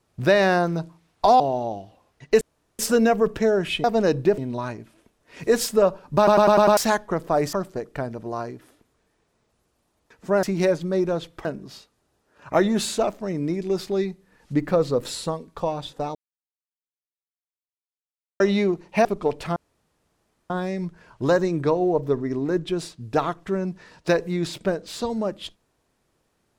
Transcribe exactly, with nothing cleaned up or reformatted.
than all. It's the never perishing, having a different life. It's the by, by, by, by sacrifice, perfect kind of life. Friends, He has made us friends. Are you suffering needlessly because of sunk cost fallacy? Are you having a difficult time letting go of the religious doctrine that you spent so much